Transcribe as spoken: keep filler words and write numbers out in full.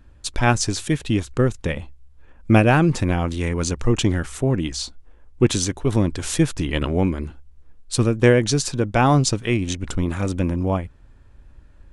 past his fiftieth birthday. Madame Thénardier was approaching her forties, which is equivalent to fifty in a woman, so that there existed a balance of age between husband and wife.